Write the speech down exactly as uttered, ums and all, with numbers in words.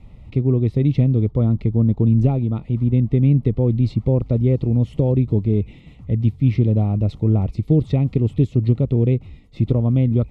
anche quello che stai dicendo, che poi anche con, con Inzaghi, ma evidentemente poi lì si porta dietro uno storico che è difficile da, da scollarsi. Forse anche lo stesso giocatore si trova meglio a